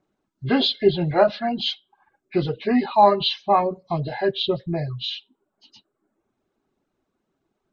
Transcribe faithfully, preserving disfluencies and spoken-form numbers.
This is in reference to the three horns found on the heads of males.